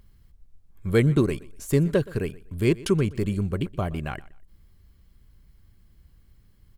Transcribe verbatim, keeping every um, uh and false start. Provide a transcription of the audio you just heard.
வெண்டுறை செந்தஃறை வேற்றுமை தெரியும்படி பாடினாள்.